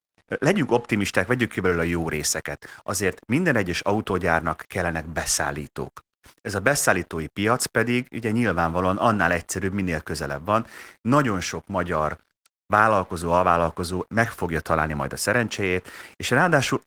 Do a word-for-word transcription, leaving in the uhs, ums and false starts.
Legyünk optimisták, vegyük ki belőle a jó részeket. Azért minden egyes autógyárnak kellenek beszállítók. Ez a beszállítói piac pedig ugye nyilvánvalóan annál egyszerűbb, minél közelebb van. Nagyon sok magyar vállalkozó, alvállalkozó meg fogja találni majd a szerencséjét, és ráadásul